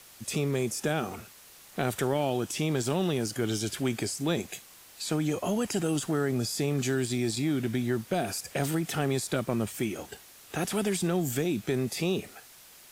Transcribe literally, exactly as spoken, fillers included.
teammates down. After all, a team is only as good as its weakest link. So you owe it to those wearing the same jersey as you to be your best every time you step on the field. That's why there's no vape in team.